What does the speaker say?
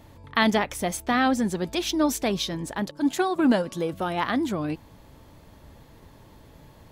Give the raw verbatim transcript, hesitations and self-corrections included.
and access thousands of additional stations and control remotely via Android.